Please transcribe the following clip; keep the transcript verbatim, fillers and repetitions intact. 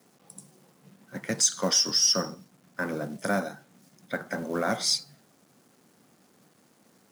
Aquests cossos són, en l'entrada, rectangulars.